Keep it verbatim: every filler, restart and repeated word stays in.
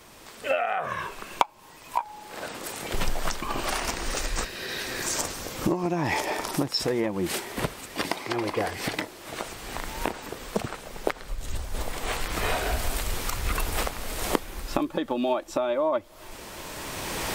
Righto, let's see how we how we go. Some people might say, oh,